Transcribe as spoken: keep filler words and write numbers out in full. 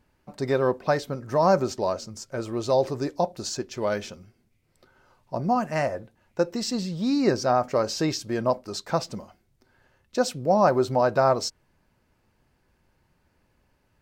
to get a replacement driver's licence as a result of the Optus situation. I might add that this is years after I ceased to be an Optus customer. Just why was my data